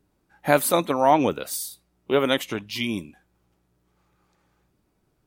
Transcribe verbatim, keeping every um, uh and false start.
have something wrong with us. We have an extra gene.